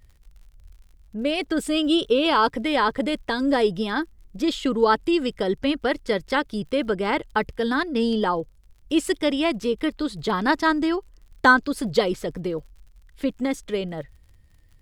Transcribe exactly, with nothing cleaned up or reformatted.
में तुसें गी एह् आखदे आखदे तंग आई गेआं जे शुरुआती विकल्पें पर चर्चा कीते बगैर अटकलां नेईं लाओ, इस करियै जेकर तुस जाना चांह्दे ओ तां तुस जाई सकदे ओ। Fitness trainer